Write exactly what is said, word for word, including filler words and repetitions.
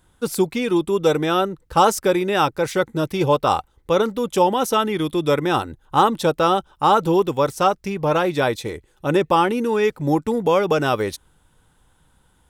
સૂકી ઋતુ દરમિયાન ખાસ કરીને આકર્ષક નથી હોતા, પરંતુ ચોમાસાની ઋતુ દરમિયાન, આમ છતાં, આ ધોધ વરસાદથી ભરાઈ જાય છે અને પાણીનું એક મોટું બળ બનાવે છે.